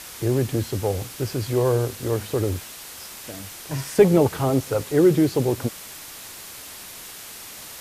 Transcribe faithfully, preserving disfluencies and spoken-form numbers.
Irreducible. This is your, your sort of signal concept. Irreducible.